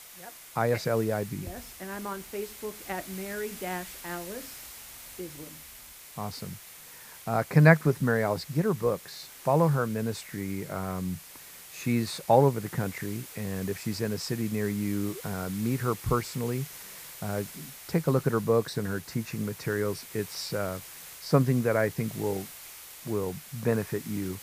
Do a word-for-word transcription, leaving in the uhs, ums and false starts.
Yep. I S L E I B. Yes, and I'm on Facebook at Mary Alice Islam. Awesome. Uh, connect with Mary Alice. Get her books. Follow her ministry. Um, she's all over the country, and if she's in a city near you, uh, meet her personally. Uh, take a look at her books and her teaching materials. It's uh, something that I think will will benefit you.